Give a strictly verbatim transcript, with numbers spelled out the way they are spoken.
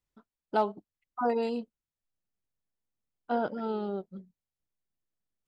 เราเคยเออเออ